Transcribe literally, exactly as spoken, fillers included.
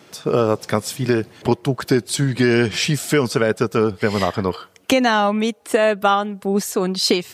hat ganz viele Produkte, Züge, Schiffe und so weiter. Da werden wir nachher noch. Genau, mit äh, Bahn, Bus und Schiff.